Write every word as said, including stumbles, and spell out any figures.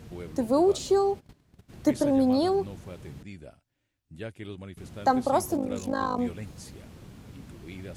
Ты выучил, ты применил. Там просто нужна